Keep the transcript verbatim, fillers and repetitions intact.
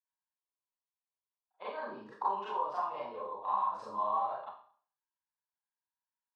哎，那你工作上面有啊、什么